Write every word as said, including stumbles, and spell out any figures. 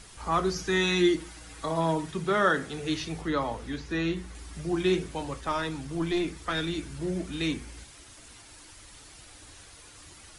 How to say um, to burn in Haitian Creole? You say boule one more time. Boule. Finally, boule.